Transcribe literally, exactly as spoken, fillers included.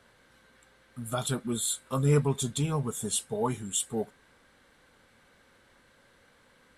that it was unable to deal with this boy who spoke